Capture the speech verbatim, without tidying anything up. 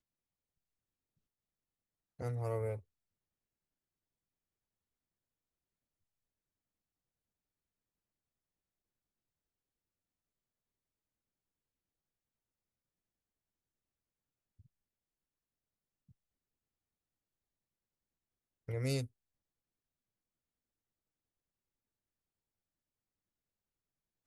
يا نهار ابيض. جميل.